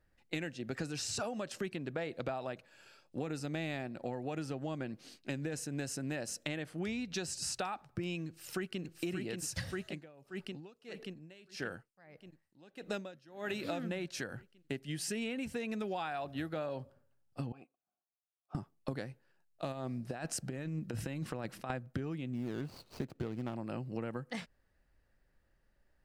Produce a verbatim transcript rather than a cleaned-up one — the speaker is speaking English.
energy, because there's so much freaking debate about like, what is a man or what is a woman and this and this and this. And if we just stop being freaking idiots, freaking, freaking go, freaking look at freaking nature, right. freaking look at the majority of nature. If you see anything in the wild, you go, oh wait, huh, okay. Um, that's been the thing for like five billion years, six billion, I don't know, whatever.